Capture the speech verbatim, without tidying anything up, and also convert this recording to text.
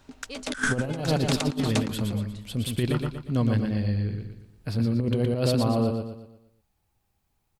Hvordan er sådan et træningsvindue som, som spiller, når man, øh, altså nu, nu er det jo ikke været så meget